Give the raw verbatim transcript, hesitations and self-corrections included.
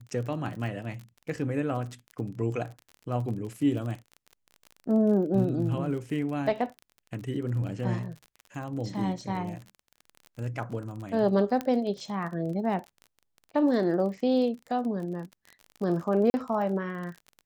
เจอเป้าหมายใหม่แล้วไงก็คือไม่ได้รอกลุ่มบรูคละรอกลุ่มลูฟี่แล้วไงอืมอืมเพราะว่าลูฟี่ว่าแต่ก็แผนที่บนหัวใช่ไหมห้าโมงอีกอะไรเงี้ยแล้วจะกลับวนมาใหม่เออมันก็เป็นอีกฉากหนึ่งที่แบบก็เหมือนลูฟี่ก็เหมือนแบบเหมือนคนที่คอยมา